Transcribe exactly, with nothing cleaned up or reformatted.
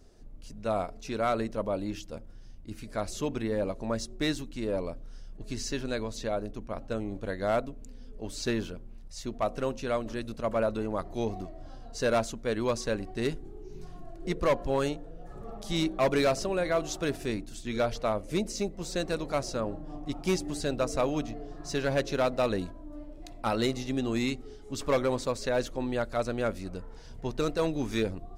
que dá, tirar a lei trabalhista e ficar sobre ela, com mais peso que ela, o que seja negociado entre o patrão e o empregado, ou seja, se o patrão tirar um direito do trabalhador em um acordo, será superior à C L T, e propõe que a obrigação legal dos prefeitos de gastar vinte e cinco por cento da educação e quinze por cento da saúde seja retirado da lei, além de diminuir os programas sociais como Minha Casa Minha Vida. Portanto, é um governo